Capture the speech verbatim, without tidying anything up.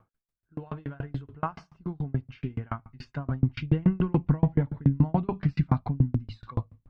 Lo aveva reso plastico come cera e stava incidendolo proprio a quel modo che si fa con un disco.